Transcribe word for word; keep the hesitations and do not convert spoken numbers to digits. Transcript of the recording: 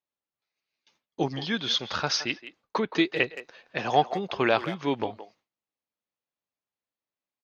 Au milieu de son tracé, côté Haye, elle rencontre la rue Vauban.